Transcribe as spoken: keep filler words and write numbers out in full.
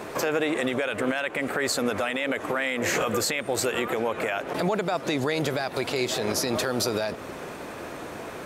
and you've got a dramatic increase in the dynamic range of the samples that you can look at. And what about the range of applications in terms of that?